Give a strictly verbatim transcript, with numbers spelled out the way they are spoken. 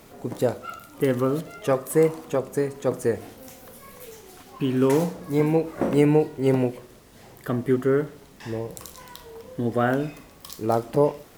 kubja table chokse chokse chokse pillow nyemuk nyemuk nyemuk computer no mobile laptop